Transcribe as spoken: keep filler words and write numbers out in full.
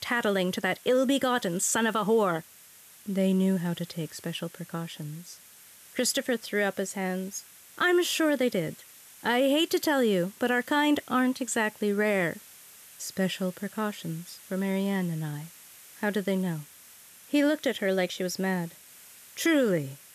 tattling to that ill-begotten son of a whore. They knew how to take special precautions. Christopher threw up his hands. I'm sure they did. I hate to tell you, but our kind aren't exactly rare. Special precautions for Marianne and I. How did they know? He looked at her like she was mad. Truly,